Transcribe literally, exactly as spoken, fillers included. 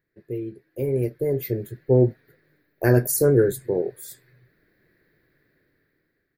paid any attention to Pope Alexander's bulls.